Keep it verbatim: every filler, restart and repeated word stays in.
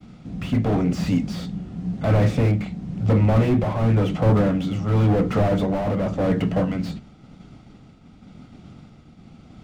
people in seats. And I think the money behind those programs is really what drives a lot of athletic departments